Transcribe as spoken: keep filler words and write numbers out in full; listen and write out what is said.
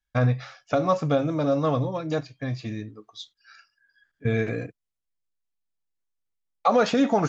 Yani sen nasıl beğendin ben anlamadım ama gerçekten hiç iyi değil dokuz. Ee, Ama şeyi konuş